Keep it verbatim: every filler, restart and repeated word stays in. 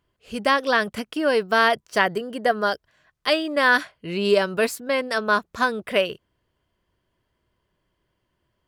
ꯍꯤꯗꯥꯛ ꯂꯥꯡꯊꯛꯀꯤ ꯑꯣꯏꯕ ꯆꯥꯗꯤꯡꯒꯤꯗꯃꯛ ꯑꯩꯅ ꯔꯤꯏꯝꯕꯔꯁꯃꯦꯟꯠ ꯑꯃ ꯐꯪꯈ꯭ꯔꯦ꯫